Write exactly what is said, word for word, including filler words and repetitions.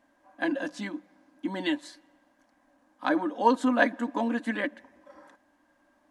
and achieve eminence. I would also like to congratulate